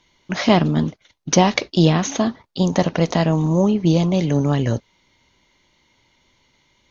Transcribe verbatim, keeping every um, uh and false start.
Herman, Jack y Asa interpretaron muy bien el uno al otro.